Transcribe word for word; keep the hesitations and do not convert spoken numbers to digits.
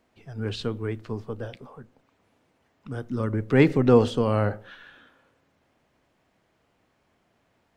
And we're so grateful for that, Lord. But Lord, we pray for those who are